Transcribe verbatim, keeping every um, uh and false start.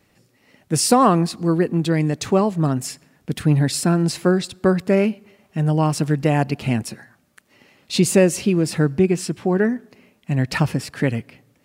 The songs were written during the twelve months between her son's first birthday and the loss of her dad to cancer. She says he was her biggest supporter and her toughest critic.